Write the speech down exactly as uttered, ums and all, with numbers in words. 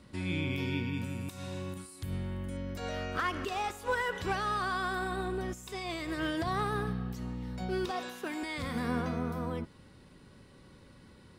peace. I guess we're promising a lot, but for now